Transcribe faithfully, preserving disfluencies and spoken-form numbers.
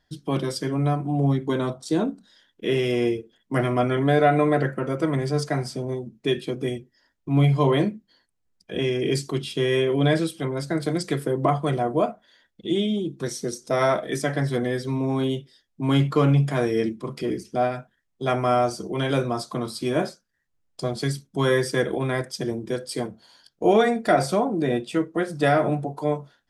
podría ser una muy buena opción. Eh, bueno, Manuel Medrano me recuerda también esas canciones, de hecho, de muy joven. Eh, escuché una de sus primeras canciones que fue Bajo el agua y pues esta, esta canción es muy, muy icónica de él porque es la, la más, una de las más conocidas. Entonces puede ser una excelente opción. O en caso, de hecho, pues ya un poco